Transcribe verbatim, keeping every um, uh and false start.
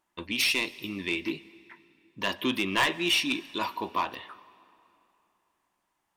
višje in vedi, da tudi najvišji lahko pade.